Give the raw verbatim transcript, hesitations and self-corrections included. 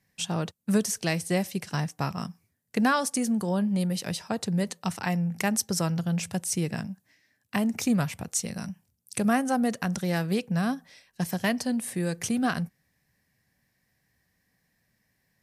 schaut, wird es gleich sehr viel greifbarer. Genau aus diesem Grund nehme ich euch heute mit auf einen ganz besonderen Spaziergang. Einen Klimaspaziergang. Gemeinsam mit Andrea Wegner, Referentin für Klima